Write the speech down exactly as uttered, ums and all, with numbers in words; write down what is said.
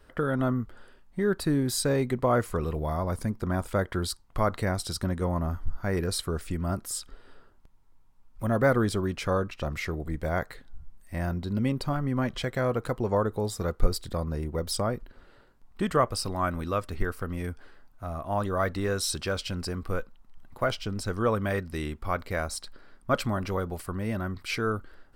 And I'm here to say goodbye for a little while. I think the Math Factors podcast is going to go on a hiatus for a few months. When our batteries are recharged, I'm sure we'll be back. And in the meantime, you might check out a couple of articles that I posted on the website. Do drop us a line. We love to hear from you. Uh, all your ideas, suggestions, input, questions have really made the podcast much more enjoyable for me, and I'm sure